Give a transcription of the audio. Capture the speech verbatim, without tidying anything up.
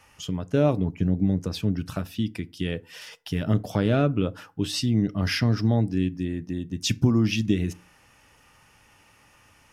consommateurs, donc une augmentation du trafic qui est, qui est incroyable, aussi une, un changement des, des, des, des typologies des